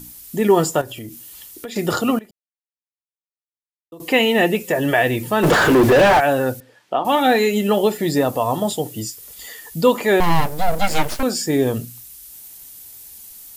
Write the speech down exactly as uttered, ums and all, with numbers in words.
ديروا ان ستاتيو باش يدخلوا لك. كاين هذيك تاع المعرفه ندخلوا دراع اه ils l'ont refusé apparemment son fils. Donc euh, deuxième chose c'est